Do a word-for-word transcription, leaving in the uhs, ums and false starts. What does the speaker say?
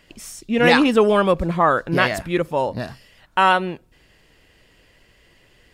You know what yeah. I mean? He's a warm, open heart, and yeah, that's yeah. beautiful. Yeah. Um,